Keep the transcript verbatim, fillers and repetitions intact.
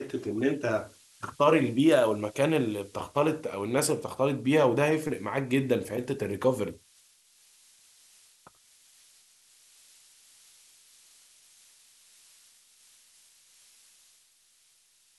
حته ان انت تختار البيئه او المكان اللي بتختلط او الناس اللي بتختلط بيها، وده هيفرق معاك جدا في حته الريكفري.